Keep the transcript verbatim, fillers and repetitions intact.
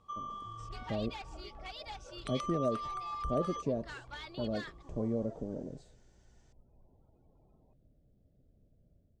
Right. I feel like private jets are like Toyota Corollas.